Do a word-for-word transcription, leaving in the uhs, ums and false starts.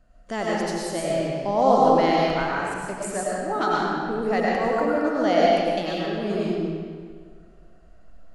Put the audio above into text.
That is to say, all the magpies except one who had broken her leg and a wing.